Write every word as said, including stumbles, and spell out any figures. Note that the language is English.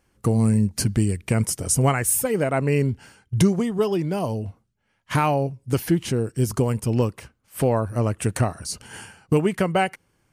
going to be against us. And when I say that, I mean, do we really know how the future is going to look for electric cars? When we come back,